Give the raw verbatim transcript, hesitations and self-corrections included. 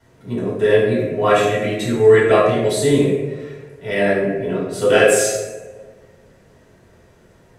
you know, then you, why should you be too worried about people seeing it? And, you know, so that's,